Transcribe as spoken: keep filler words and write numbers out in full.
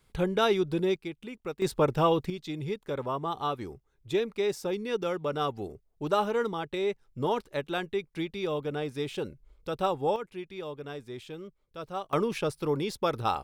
ઠંડા યુદ્ધને કેટલીક પ્રતિસ્પર્ધાઓથી ચિહ્નિત કરવામાં આવ્યું, જેમ કે સૈન્ય દળ બનાવવું, ઉદાહરણ માટે નોર્થ એટલાન્ટિક ટ્રીટી ઓર્ગેનાઇઝેશન તથા વૉર ટ્રીટી ઓર્ગેનાઇઝેશન તથા અણુશસ્ત્રોની સ્પર્ધા.